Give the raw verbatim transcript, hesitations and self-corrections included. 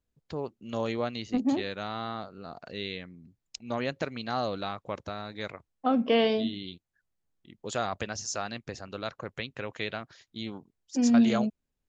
to- no iba ni Ujú. siquiera, la, em, no habían terminado la Cuarta Guerra. Ok. Y, y, o sea, apenas estaban empezando el arco de Pain, creo que era, y salía un, Mm,